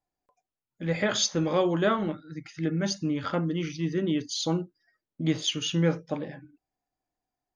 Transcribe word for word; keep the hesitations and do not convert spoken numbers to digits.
Lḥiɣ s temɣawla deg tlemmast n yixxamen ijdiden yeṭṭsen deg tsusmi d ṭṭlam.